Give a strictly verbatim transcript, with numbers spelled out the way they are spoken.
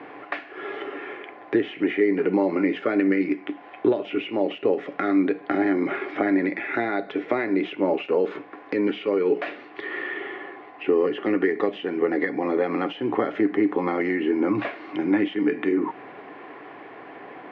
This machine at the moment is finding me lots of small stuff, and I am finding it hard to find this small stuff in the soil. So it's going to be a godsend when I get one of them, and I've seen quite a few people now using them, and they seem to do